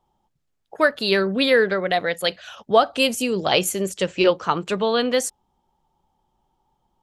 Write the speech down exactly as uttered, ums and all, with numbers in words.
quirky or weird or whatever. It's like, what gives you license to feel comfortable in this?